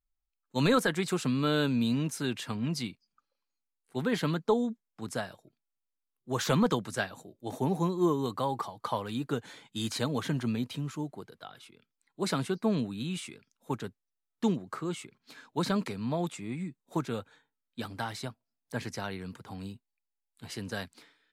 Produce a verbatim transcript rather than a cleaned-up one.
我没有在追求什么名次成绩，我为什么都不在乎？我什么都不在乎，我浑浑噩噩高考，考了一个以前我甚至没听说过的大学。我想学动物医学或者动物科学，我想给猫绝育或者养大象，但是家里人不同意。现在